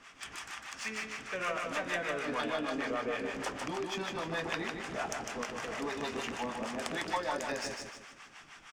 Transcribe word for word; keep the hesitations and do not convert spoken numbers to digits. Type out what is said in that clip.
Sì, però italiano va bene. duecento metri, duecento cinquanta metri, poi a destra.